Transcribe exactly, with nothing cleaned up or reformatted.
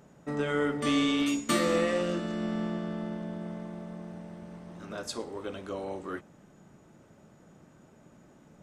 There be dead. And that's what we're going to go over.